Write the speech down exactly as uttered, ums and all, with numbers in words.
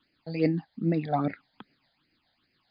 Elin Maelor.